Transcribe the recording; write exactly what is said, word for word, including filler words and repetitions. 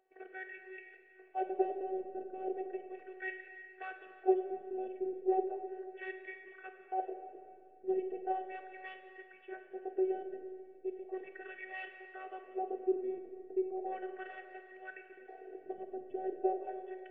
महापंचायत का आयोजन